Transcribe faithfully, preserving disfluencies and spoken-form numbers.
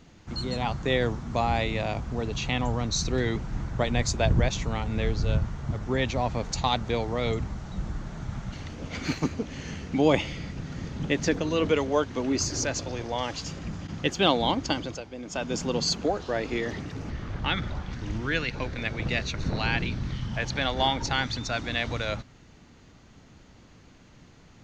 You get out there by uh, where the channel runs through, right next to that restaurant, and there's a, a bridge off of Toddville Road. Boy, it took a little bit of work, but we successfully launched. It's been a long time since I've been inside this little sport right here. I'm really hoping that we catch a flatty. It's been a long time since I've been able to